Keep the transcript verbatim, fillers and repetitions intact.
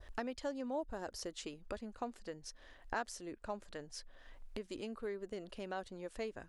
"I may tell you more, perhaps," said she, "but in confidence, absolute confidence, if the inquiry within came out in your favour.